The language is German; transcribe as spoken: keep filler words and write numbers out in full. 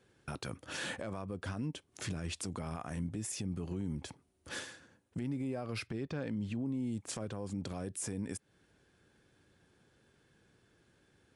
hatte. Er war bekannt, vielleicht sogar ein bisschen berühmt. Wenige Jahre später, im Juni zweitausenddreizehn, ist